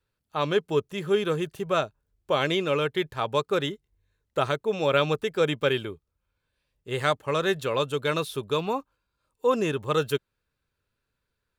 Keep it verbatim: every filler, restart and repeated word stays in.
ଆମେ ପୋତି ହୋଇ ରହିଥିବା ପାଣି ନଳଟି ଠାବ କରି ତାହାକୁ ମରାମତି କରିପାରିଲୁ, ଏହା ଫଳରେ ଜଳ ଯୋଗାଣ ସୁଗମ ଓ ନିର୍ଭରଯୋ